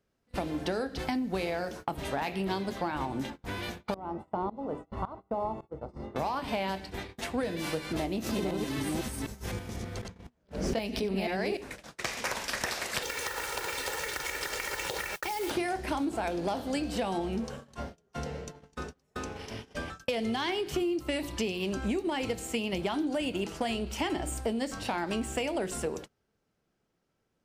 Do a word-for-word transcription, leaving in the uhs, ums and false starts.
from dirt and wear of dragging on the ground. Her ensemble is topped off with a straw hat trimmed with many plumes. Thank you, Mary. And here comes our lovely Joan. In nineteen fifteen, you might have seen a young lady playing tennis in this charming sailor suit.